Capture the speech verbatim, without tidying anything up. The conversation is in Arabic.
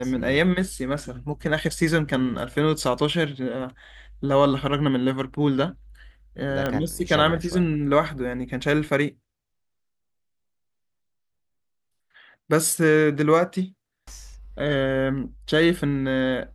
من ايام ميسي مثلا، ممكن اخر سيزون كان ألفين وتسعتاشر، آه، اللي هو اللي خرجنا من ليفربول ده. ده آه، كان ميسي كان يشرف عامل شوية. سيزون لوحده، يعني كان شايل الفريق. بس آه، دلوقتي آم، شايف ان آه،